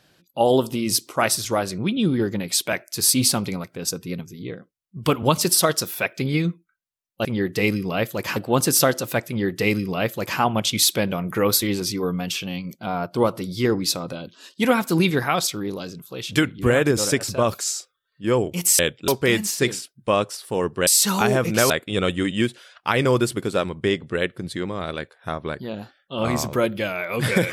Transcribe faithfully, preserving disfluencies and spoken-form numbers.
all of these prices rising, we knew we were going to expect to see something like this at the end of the year. But once it starts affecting you, like in your daily life, like, like once it starts affecting your daily life, like how much you spend on groceries, as you were mentioning, uh, throughout the year, we saw that. You don't have to leave your house to realize inflation. Dude, you bread is six S F. bucks. Yo, it's I paid six bucks for bread. So I have ex- never, like, you know, you use, I know this because I'm a big bread consumer. I like have like, yeah. Oh, he's uh, a bread guy. Okay.